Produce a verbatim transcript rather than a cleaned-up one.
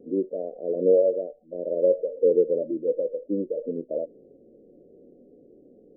invita alla nuova barra vecchia sede della Biblioteca Civica, quindi Palazzo